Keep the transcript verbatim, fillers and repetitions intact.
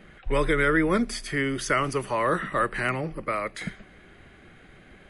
Welcome everyone to Sounds of Horror, our panel about